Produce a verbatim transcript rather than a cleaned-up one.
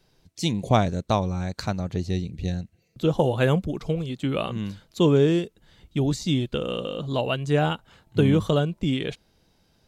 尽快的到来看到这些影片。最后我还想补充一句啊，嗯、作为游戏的老玩家，对于荷兰弟